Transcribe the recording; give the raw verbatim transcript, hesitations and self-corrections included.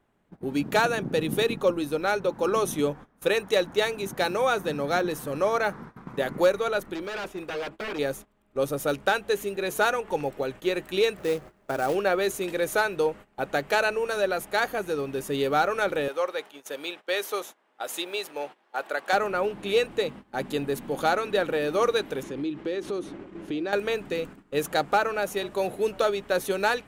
ubicada en Periférico Luis Donaldo Colosio, frente al Tianguis Canoas de Nogales, Sonora. De acuerdo a las primeras indagatorias, los asaltantes ingresaron como cualquier cliente para, una vez ingresando, atacaran una de las cajas de donde se llevaron alrededor de quince mil pesos. Asimismo, atracaron a un cliente, a quien despojaron de alrededor de trece mil pesos. Finalmente, escaparon hacia el conjunto habitacional